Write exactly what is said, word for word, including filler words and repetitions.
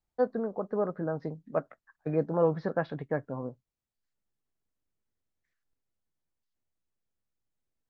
হ্যাঁ, তুমি করতে পারো ফ্রিল্যান্সিং, বাট আগে তোমার অফিসের কাজটা ঠিক রাখতে হবে।